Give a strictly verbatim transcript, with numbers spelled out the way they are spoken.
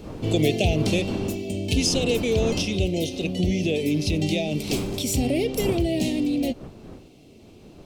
Come tante, chi sarebbe oggi la nostra guida insegnante? Chi sarebbero le anime?